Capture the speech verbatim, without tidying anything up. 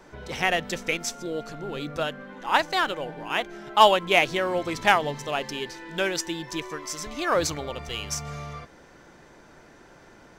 had a defense flaw Kamui, but I found it alright. Oh, and yeah, here are all these paralogs that I did. Notice the differences in heroes on a lot of these.